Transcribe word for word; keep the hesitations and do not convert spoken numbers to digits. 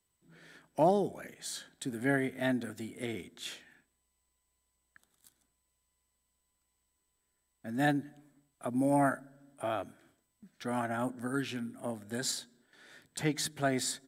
always to the very end of the age. And then a more um, drawn out version of this takes place